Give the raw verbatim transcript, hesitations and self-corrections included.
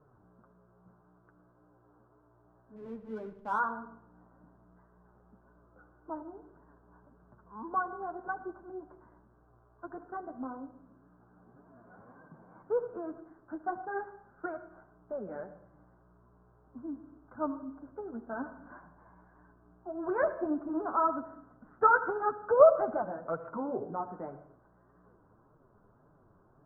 Leave you inside. Marnie? Marnie, I would like you to meet a good friend of mine. This is Professor Fritz Bayer. He's come to stay with us. We're thinking of starting a school together. A school? Not today.